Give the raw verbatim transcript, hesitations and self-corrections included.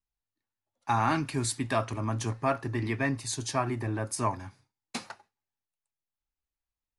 Ha anche ospitato la maggior parte degli eventi sociali della zona.